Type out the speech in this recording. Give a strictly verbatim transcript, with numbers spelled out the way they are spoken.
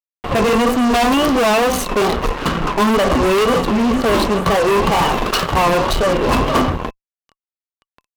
But it was money well spent on the greatest resources that we have, our children.